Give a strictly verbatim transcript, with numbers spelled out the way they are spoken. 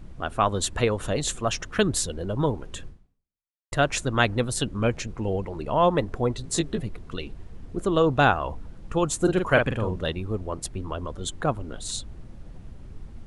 My father's pale face flushed crimson in a moment. He touched the magnificent merchant lord on the arm and pointed significantly, with a low bow, towards the decrepit old lady who had once been my mother's governess.